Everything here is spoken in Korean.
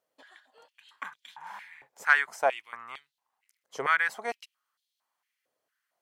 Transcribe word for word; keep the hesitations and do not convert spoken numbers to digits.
사육사이 번님, 주말에 소개팅